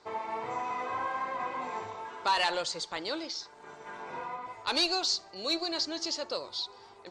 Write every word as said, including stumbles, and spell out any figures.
Para los españoles. Amigos, muy buenas noches a todos.